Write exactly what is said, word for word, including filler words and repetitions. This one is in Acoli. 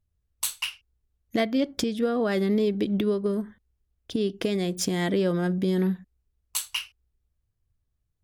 Ladit ticwa owacho ni bidwogo ki Kenya ceng aryo mabino.